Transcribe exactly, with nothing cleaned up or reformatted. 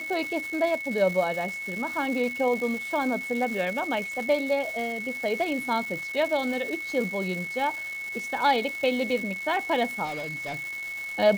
Avrupa ülkesinde yapılıyor bu araştırma. Hangi ülke olduğunu şu an hatırlamıyorum ama işte belli e, bir sayıda insan seçiliyor ve onlara üç yıl boyunca işte aylık belli bir miktar para sağlanacak. E,